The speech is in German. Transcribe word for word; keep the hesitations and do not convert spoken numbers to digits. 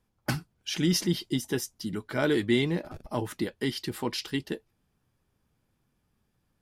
Schließlich ist es die lokale Ebene, auf der echte Fortschritte